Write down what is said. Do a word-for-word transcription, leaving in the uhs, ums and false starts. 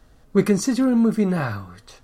We're considering moving out.